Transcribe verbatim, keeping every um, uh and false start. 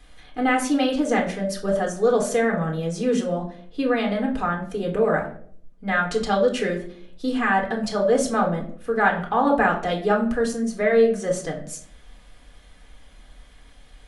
And as he made his entrance with as little ceremony as usual, he ran in upon Theodora. Now, to tell the truth, he had, until this moment, forgotten all about that young person's very existence.